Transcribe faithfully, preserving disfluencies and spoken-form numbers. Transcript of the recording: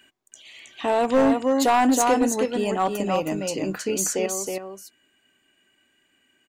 However, However John has John given Wiki an ultimatum to increase sales. sales.